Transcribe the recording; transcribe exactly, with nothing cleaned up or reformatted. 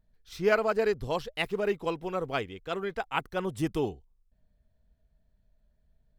Share বাজারে ধস একেবারেই কল্পনার বাইরে কারণ এটা আটকানো যেত।